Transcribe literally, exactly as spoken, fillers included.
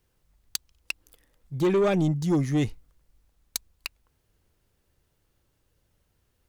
Jelewanin diojue.